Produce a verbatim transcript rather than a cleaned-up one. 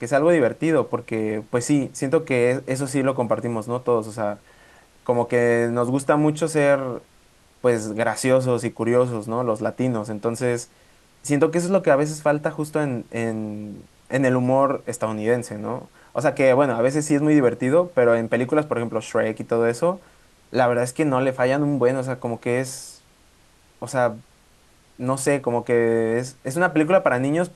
que sea algo divertido, porque pues sí, siento que e- eso sí lo compartimos, ¿no? Todos, o sea, como que nos gusta mucho ser pues graciosos y curiosos, ¿no? Los latinos. Entonces, siento que eso es lo que a veces falta justo en, en, en el humor estadounidense, ¿no? O sea que, bueno, a veces sí es muy divertido, pero en películas, por ejemplo, Shrek y todo eso, la verdad es que no le fallan un buen, o sea, como que es, o sea, no sé, como que es, es una película para niños,